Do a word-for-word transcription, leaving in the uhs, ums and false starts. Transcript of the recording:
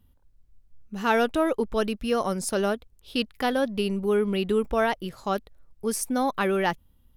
ভাৰতৰ উপদ্বীপীয় অঞ্চলত শীতকালত দিনবোৰ মৃদুৰ পৰা ঈষৎ উষ্ণ আৰু ৰাতি